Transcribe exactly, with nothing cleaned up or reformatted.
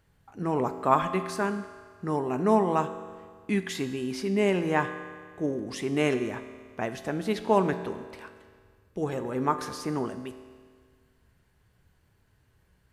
nolla kahdeksan nolla nolla yksi viisi neljä kuusi neljä. Päivystämme siis kolme tuntia. Puhelu ei maksa sinulle mitään.